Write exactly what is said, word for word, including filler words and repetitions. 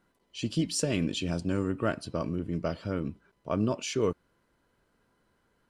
She keeps saying that she has no regrets about moving back home, but I'm not sure.